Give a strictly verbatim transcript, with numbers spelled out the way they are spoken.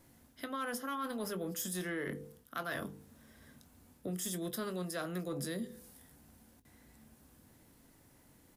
해마를 사랑하는 것을 멈추지를 않아요. 멈추지 못하는 건지 않는 건지.